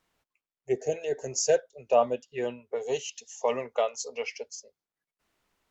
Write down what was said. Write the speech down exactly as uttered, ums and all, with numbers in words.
Wir können Ihr Konzept und damit Ihren Bericht voll und ganz unterstützen.